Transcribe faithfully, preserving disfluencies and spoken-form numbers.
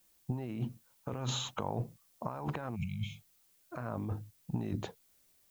Ni yr ysgol ail ganrif am nid.